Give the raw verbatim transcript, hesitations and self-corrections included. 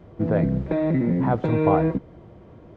thing. Have some fun.